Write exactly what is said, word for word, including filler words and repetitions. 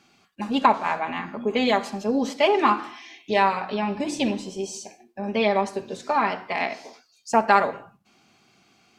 noh, igapäevane, aga kui teie jaoks on see uus teema ja, ja on küsimusi, siis on teie vastutus ka, et te saate aru.